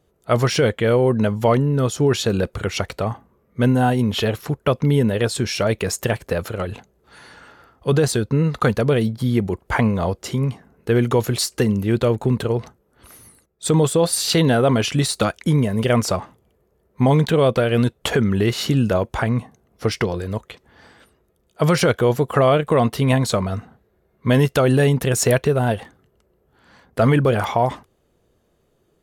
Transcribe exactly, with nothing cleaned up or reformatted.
Jeg forsøker å ordne vann- og solcelleprosjekter, men jeg innser fort at mine ressurser ikke strekker det for alle. Og dessuten kan ikke jeg bare gi bort penger og ting, det vil gå fullstendig ut av kontroll. Som hos oss kjenner deres lyster ingen grenser. Mange tror at det er en utømmelig kilde av penger, forståelig nok. Jeg forsøker å forklare hvordan ting henger sammen, men ikke alle er interessert i det her. De vil bare ha.